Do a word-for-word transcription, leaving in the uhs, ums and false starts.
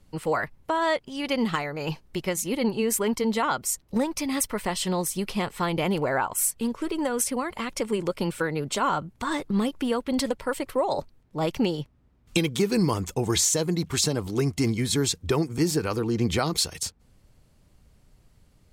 for. But you didn't hire me because you didn't use LinkedIn Jobs. LinkedIn has professionals you can't find anywhere else, including those who aren't actively looking for a new job, but might be open to the perfect role, like me. In a given month, over seventy percent of LinkedIn users don't visit other leading job sites.